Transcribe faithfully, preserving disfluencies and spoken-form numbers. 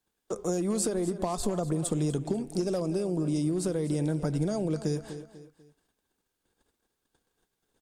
User ID password அப்படின்னு சொல்லி இருக்கும். இதில் வந்து உங்களுடைய யூசர் ஐடி என்னன்னு பார்த்தீங்கன்னா உங்களுக்கு